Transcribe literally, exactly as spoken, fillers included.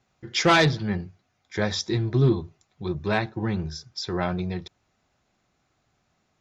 Tribesmen dressed in blue with black rings surrounding their